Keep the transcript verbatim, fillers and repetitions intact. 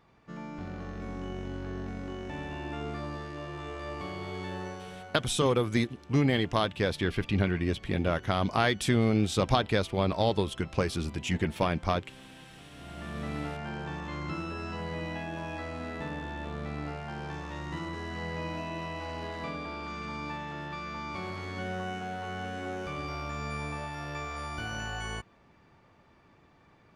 Episode of the Lou Nanne podcast here, fifteen hundred E S P N dot com, iTunes, uh, Podcast One, all those good places that you can find podcasts.